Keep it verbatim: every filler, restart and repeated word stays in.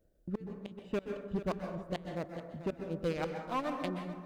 really make sure people understand what journey they are on and